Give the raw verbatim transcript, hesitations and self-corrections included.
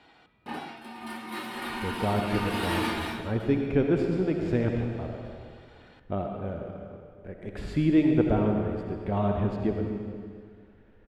The God-given life. I think uh, this is an example of uh, uh, exceeding the boundaries that God has given